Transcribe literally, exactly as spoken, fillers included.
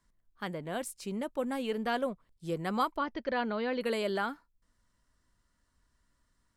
அந்த நர்ஸ் சின்ன பொண்ணா இருந்தாலும் என்னமா பாத்துக்கறா நோயாளிகளை எல்லாம்.